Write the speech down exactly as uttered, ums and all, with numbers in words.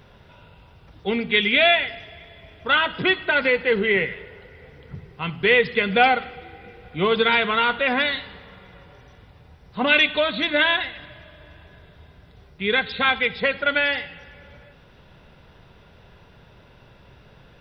उनके लिए प्राथमिकता देते हुए हम देश के अंदर योजनाएं बनाते हैं। हमारी कोशिश है कि रक्षा के क्षेत्र में